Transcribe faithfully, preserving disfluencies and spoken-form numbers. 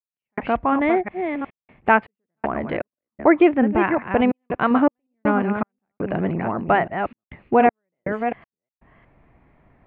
check up on it, that's what I want to do. Or give them back. But I mean, I'm hoping you're not in contact with them anymore. But whatever.